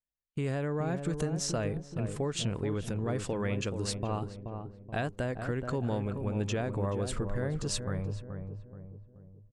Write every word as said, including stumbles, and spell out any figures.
He had arrived within sight, and fortunately within rifle range of the spot, at that critical moment when the jaguar was preparing to spring.